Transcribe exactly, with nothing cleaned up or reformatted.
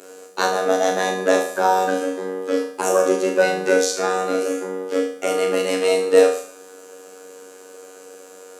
Anemenemende fani, awajiji bende shani, enemenemende